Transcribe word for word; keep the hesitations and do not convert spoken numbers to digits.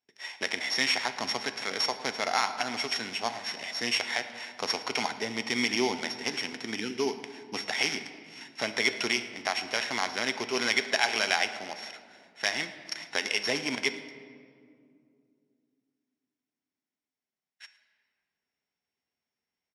لكن حسين الشحات كان صفقة صفقة فرقعة، أنا ما اشوفش إن صح حسين الشحات كانت صفقته معدية ال200 مليون، ما يستاهلش ال200 مليون دول، مستحيل. فأنت جبته ليه؟ أنت عشان ترخم على الزمالك وتقول أنا جبت أغلى لعيب في مصر، فاهم؟ فزي ما جبت